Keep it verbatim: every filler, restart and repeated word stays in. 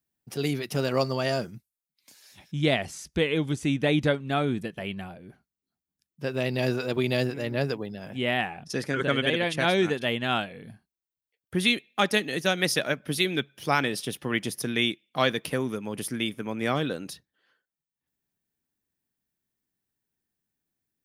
to leave it till they're on the way home. Yes, but obviously they don't know that they know. That they know that we know that they know that we know. Yeah. So it's going to become so a bit of a chess match. They don't know that they know. Presume I don't know. Did I miss it? I presume the plan is just probably just to leave, either kill them or just leave them on the island.